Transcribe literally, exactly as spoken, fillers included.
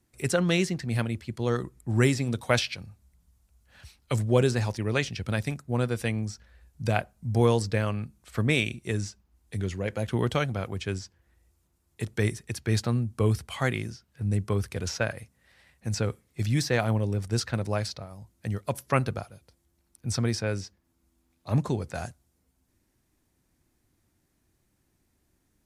It's amazing to me how many people are raising the question of what is a healthy relationship. And I think one of the things that boils down for me is, it goes right back to what we're talking about, which is it base, it's based on both parties and they both get a say. And so if you say, I want to live this kind of lifestyle, and you're upfront about it, and somebody says, I'm cool with that,